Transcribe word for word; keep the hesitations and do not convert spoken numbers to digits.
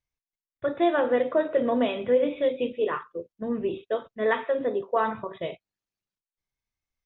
Poteva aver colto il momento ed essersi infilato, non visto, nella stanza di Juan José.